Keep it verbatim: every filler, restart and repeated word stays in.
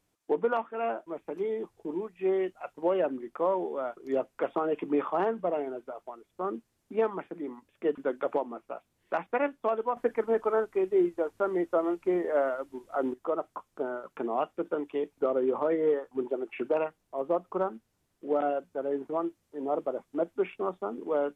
و بالاخره مسئله خروج اتباع امریکا و یا کسانی که میخواهند برایند از افغانستان یه مسئله که در گپا مسئله است. از طرف طالبان فکر میکنن که اجازه میتونن که امریکا را قناعت بدن که دارایی های منجمد شده را آزاد کنن و در این زمان اینا را به رسمیت بشناسن و